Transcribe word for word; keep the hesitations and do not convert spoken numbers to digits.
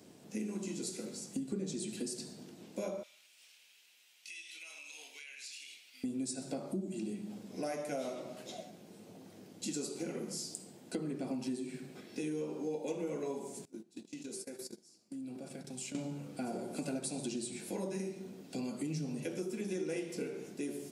They know Jesus Christ. Ils connaissent Jésus-Christ. But they do not know where is he. Mais ils ne savent pas où il est. Like uh, Jesus' parents. Comme les parents de Jésus. They were unaware of Jesus' absence. Ils n'ont pas fait attention à, quant à l'absence de Jésus. For a day. Pendant une journée. After three days later, they